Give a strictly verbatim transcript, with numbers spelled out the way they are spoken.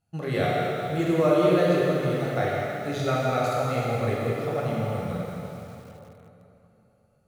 मैया मिरुआरि रायजोफोरनि थाखाय दैज्लां राजथावनि महरैबो खामानि मावदोंमोन।